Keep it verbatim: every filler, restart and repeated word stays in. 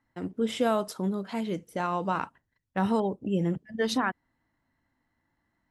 嗯，不需要从头开始教吧，然后也能跟得上。